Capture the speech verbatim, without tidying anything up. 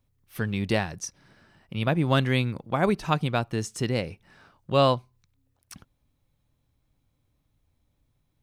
for new dads. And you might be wondering, why are we talking about this today? Well,